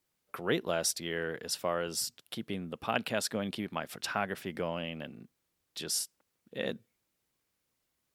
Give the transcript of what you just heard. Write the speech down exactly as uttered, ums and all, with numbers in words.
great last year as far as keeping the podcast going, keeping my photography going, and just it